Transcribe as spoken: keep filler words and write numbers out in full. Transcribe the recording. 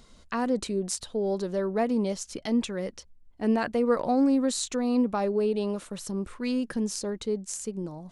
attitudes told of their readiness to enter it, and that they were only restrained by waiting for some preconcerted signal.